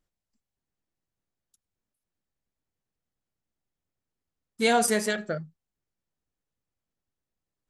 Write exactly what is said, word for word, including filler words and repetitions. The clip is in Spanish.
Sí, eso sí es cierto.